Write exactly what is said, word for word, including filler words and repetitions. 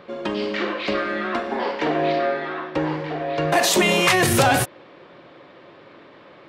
Catch me if I